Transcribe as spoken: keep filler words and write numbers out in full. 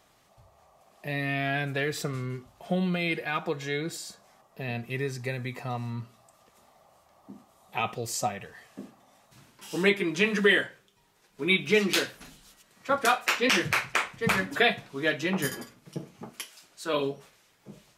And there's some homemade apple juice, and it is going to become apple cider. We're making ginger beer. We need ginger. Chop, chop, ginger, ginger. Okay, we got ginger. So